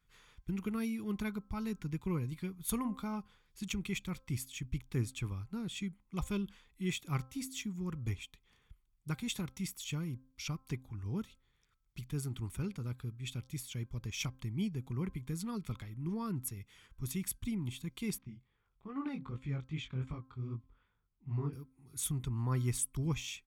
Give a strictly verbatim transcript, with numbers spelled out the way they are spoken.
Pentru că nu ai o întreagă paletă de culori. Adică să luăm ca, să zicem că ești artist și pictezi ceva, da? Și la fel ești artist și vorbești. Dacă ești artist și ai șapte culori, pictezi într-un fel, dar dacă ești artist și ai poate șapte mii de culori, pictezi în alt fel, că ai nuanțe, poți să exprimi niște chestii. Cum nu e că ar fi artiști care fac, uh, mă, sunt maestuoși